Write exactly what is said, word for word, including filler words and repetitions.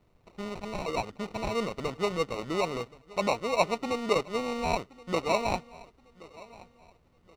คือขนาดหลังคือขนาดไม่เหมือนจะเดินเรื่องเดินแต่เรื่องเลยแต่แบบว่าถ้าคุณมันเดือดเรื่องงานเดือดแล้วไง